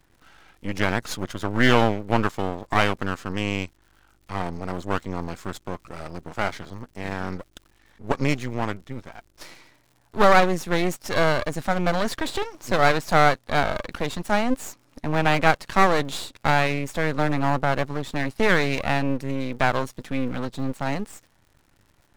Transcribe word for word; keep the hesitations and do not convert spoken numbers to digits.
eugenics, which was a real wonderful eye-opener for me um, when I was working on my first book, uh, Liberal Fascism. And what made you want to do that? Well, I was raised uh, as a fundamentalist Christian, so I was taught uh, creation science. And when I got to college, I started learning all about evolutionary theory and the battles between religion and science.